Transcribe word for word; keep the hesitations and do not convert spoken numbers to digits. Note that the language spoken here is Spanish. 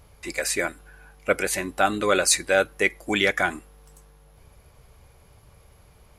representando a la ciudad de Culiacán.